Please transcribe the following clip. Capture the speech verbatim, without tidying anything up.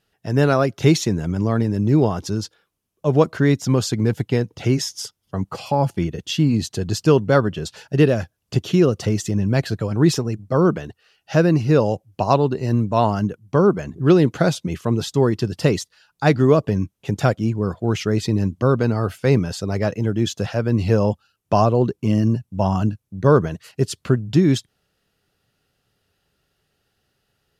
And then I like tasting them and learning the nuances of what creates the most significant tastes, from coffee to cheese to distilled beverages. I did a tequila tasting in Mexico, and recently bourbon, Heaven Hill bottled in bond bourbon really impressed me from the story to the taste. I grew up in Kentucky where horse racing and bourbon are famous, and I got introduced to Heaven Hill bottled in bond bourbon. It's produced